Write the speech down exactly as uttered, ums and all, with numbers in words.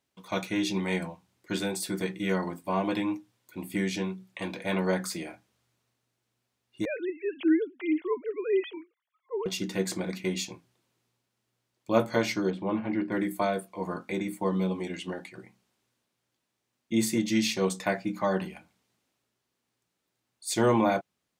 Caucasian male presents to the E R with vomiting, confusion, and anorexia. He has a history of atrial fibrillation, for which he takes medication. Blood pressure is one hundred thirty-five over eighty-four millimeters mercury. E C G shows tachycardia. Serum lab